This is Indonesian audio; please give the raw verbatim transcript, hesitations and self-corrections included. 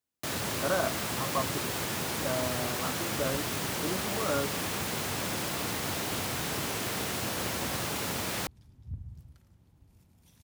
Karena apapun kita lakukan ini semua